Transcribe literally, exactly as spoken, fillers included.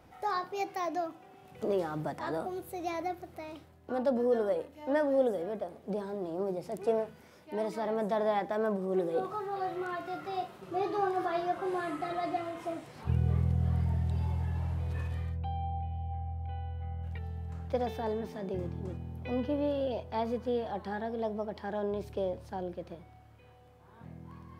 तो आप ये बता दो। नहीं आप बता दो। आपको मुझसे ज्यादा पता है। मैं तो भूल गई, मैं भूल गई बेटा, ध्यान नहीं मुझे सच्ची में, मेरे सर में दर्द रहता है, मैं भूल गई। रोज मारते थे, मेरे दोनों भाइयों को मार डाला जान से। तेरह साल में शादी हुई थी, उनकी भी ऐसी थी, अठारह के लगभग, अठारह उन्नीस के साल के थे।